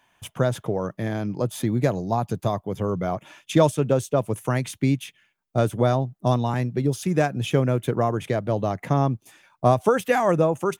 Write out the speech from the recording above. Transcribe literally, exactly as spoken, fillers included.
Press Corps. And let's see, we got a lot to talk with her about. She also does stuff with Frank Speech as well online, but you'll see that in the show notes at roberts gap bell dot com. Uh, first hour, though, first